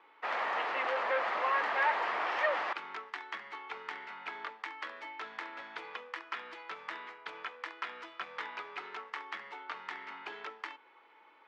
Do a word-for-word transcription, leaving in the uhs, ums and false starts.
You see one go flying back? Shoot!